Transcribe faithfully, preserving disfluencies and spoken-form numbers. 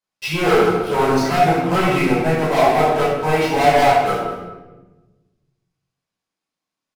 Cheers. So it's kind of crazy to think about what took place right after.